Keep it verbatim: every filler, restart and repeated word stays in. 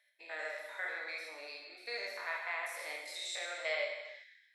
You know, that's part of the reason we, we do this podcast, and to show that